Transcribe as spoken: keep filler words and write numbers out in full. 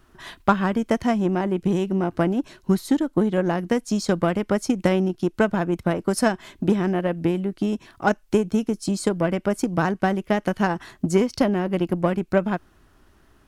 पहाडी तथा हिमाली भेगमा पनि हुस्सु र कुहिरो लाग्दा चिसो बढेपछि दैनिकी प्रभावित भएको छ। बिहान र बेलुकी अत्यधिक चिसो बढेपछि बालबालिका तथा ज्येष्ठ नागरिक बढी प्रभावित